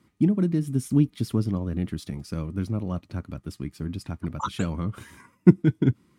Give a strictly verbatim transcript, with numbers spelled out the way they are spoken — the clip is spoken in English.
You know what it is? This week just wasn't all that interesting, so there's not a lot to talk about this week, so we're just talking about the show, huh?